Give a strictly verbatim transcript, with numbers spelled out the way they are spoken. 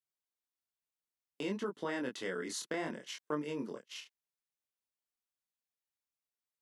Interplanetary Spanish from English.